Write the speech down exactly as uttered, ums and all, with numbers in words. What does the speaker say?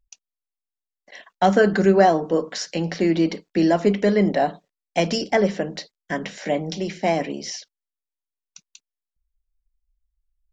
Other Gruelle books included "Beloved Belinda", "Eddie Elephant", and "Friendly Fairies".